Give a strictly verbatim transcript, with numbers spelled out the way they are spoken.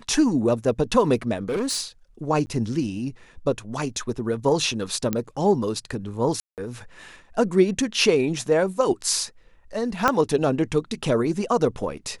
Two of the Potomac members, White and Lee, but White with a revulsion of stomach almost convulsive, agreed to change their votes, and Hamilton undertook to carry the other point.